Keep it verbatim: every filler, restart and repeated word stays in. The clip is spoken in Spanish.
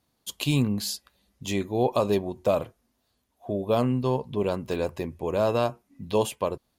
Con los Kings llegó a debutar, jugando durante la temporada dos partidos.